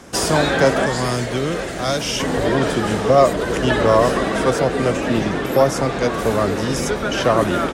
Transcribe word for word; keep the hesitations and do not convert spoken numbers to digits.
cent quatre-vingt-deux H, route du Bas Privas, soixante-neuf mille trois cent quatre-vingt-dix Charlie.